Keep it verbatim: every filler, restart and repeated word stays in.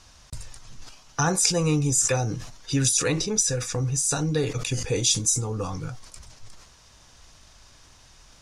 Unslinging his gun, he restrained himself from his Sunday occupations no longer.